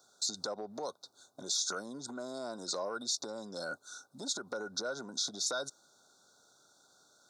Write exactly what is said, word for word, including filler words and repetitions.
is double booked, and a strange man is already staying there. Against her better judgment, she decides